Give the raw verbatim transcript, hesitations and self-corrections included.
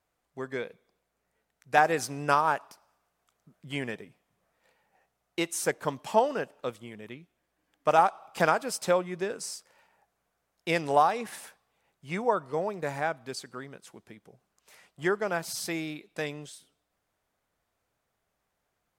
we're good. That is not unity. It's a component of unity, but I, can I just tell you this? In life, you are going to have disagreements with people. You're going to see things